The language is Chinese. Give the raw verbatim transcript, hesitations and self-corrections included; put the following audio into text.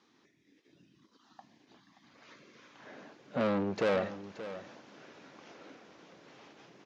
嗯，对，对。